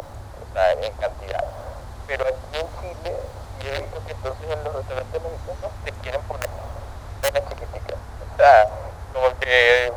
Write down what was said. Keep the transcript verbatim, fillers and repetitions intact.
o sea, en cantidad. Pero aquí en Chile, yo he visto que entonces en los restaurantes mexicanos te quieren poner una chiquitica. O sea, como que